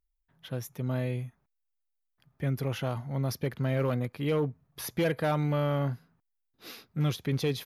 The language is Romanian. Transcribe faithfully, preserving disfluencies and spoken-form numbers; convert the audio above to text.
așa să te mai... pentru așa, un aspect mai ironic. Eu sper că am, nu știu, prin ceea ce